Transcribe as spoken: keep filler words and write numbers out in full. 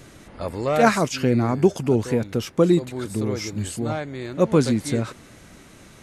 Тяхарчхена духдол хетташ политик дорожнисла. Оппозиция